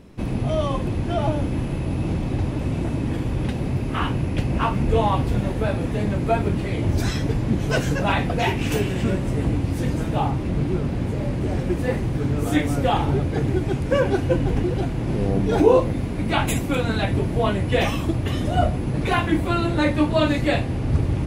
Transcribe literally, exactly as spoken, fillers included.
Oh, God. I, I've gone to November, then November came. Like back to the six star. Six star. Whoop. It got me feeling like the one again. It got me feeling like the one again.